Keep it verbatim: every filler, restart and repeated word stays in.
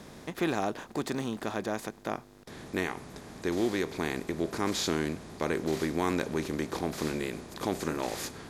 फिलहाल कुछ नहीं कहा जा सकता। Now, there will be a plan. It will come soon, but it will be one that we can be confident in, confident of.